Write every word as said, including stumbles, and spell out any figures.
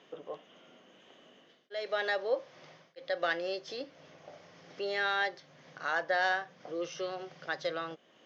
করব। লাই বানাবো, এটা বানিয়েছি। পেঁয়াজ, আদা, রসুন, কাঁচা লঙ্কা